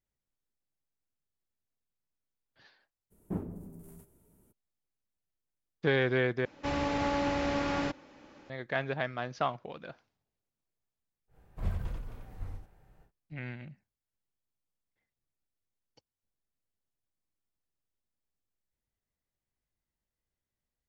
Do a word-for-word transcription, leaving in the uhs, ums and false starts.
对对对，那个杆子还蛮上火的。嗯，